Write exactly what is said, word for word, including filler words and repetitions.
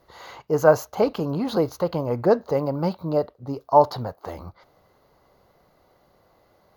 is us taking, usually it's taking a good thing and making it the ultimate thing.